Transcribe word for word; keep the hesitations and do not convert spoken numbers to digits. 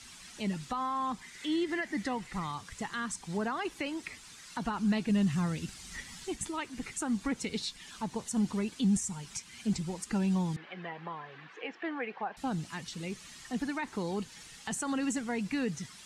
in a bar, even at the dog park, to ask what I think about Meghan and Harry. It's like, because I'm British, I've got some great insight into what's going on in their minds. It's been really quite fun, actually. And for the record, as someone who isn't very good